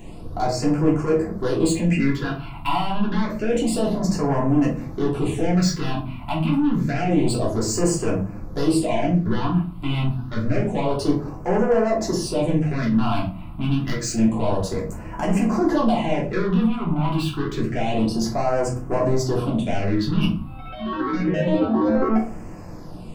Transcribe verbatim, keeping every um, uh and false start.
I simply click Weightless Computer, and in about thirty seconds to one minute, it will perform a scan and give me values of the system based on one being of no quality, all the way up to seven point nine, meaning excellent quality. And if you click on the head, it will give you a more descriptive guidance as far as what these different values mean.